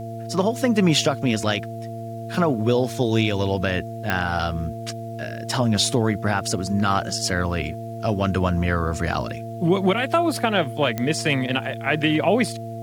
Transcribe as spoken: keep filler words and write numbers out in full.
So the whole thing to me struck me as like kind of willfully a little bit um, uh, telling a story perhaps that was not necessarily a one-to-one mirror of reality. What, what I thought was kind of like missing, and I, I they always